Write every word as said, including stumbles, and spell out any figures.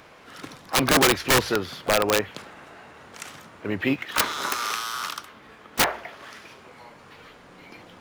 I'm good with explosives, by the way. Let me peek.